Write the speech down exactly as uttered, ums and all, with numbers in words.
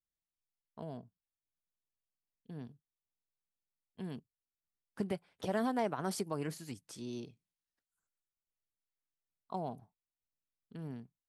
어, 응, 응. 근데 계란 하나에 만 원씩 막 이럴 수도 있지. 어, 응.